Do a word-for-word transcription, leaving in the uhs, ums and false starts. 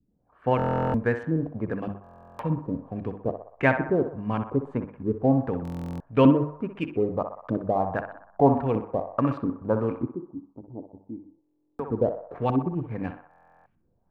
foreign ꯏꯟꯚꯦꯁꯠꯃꯦꯟꯠꯒꯤꯗꯃꯛ ꯋꯥꯐꯝꯁꯤꯡ ꯍꯣꯡꯗꯣꯛꯄ, capital ꯃꯥꯔꯀꯦꯠꯁꯤꯡ reform ꯇꯧꯕ, ꯗꯣꯃꯦꯁꯇꯤꯛꯀꯤ ꯑꯣꯏꯕ ꯀꯔꯕꯥꯔꯗ ꯀꯣꯝꯊꯣꯔꯛꯄ ꯑꯃꯁꯨꯡ ꯂꯂꯣꯟ ꯏꯇꯤꯛꯀꯤ ꯄꯣꯠꯊꯣꯛ ꯑꯁꯤ ꯈ꯭ꯋꯥꯏꯗꯒꯤ ꯍꯦꯟꯅ